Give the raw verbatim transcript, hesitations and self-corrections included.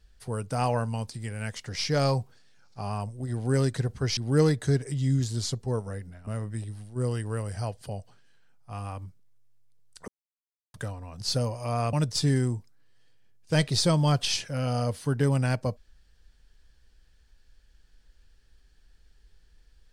For a dollar a month, you get an extra show. Um, we really could appreciate, really could use the support right now. That would be really, really helpful. Um, going on. So I uh, wanted to thank you so much uh, for doing that. But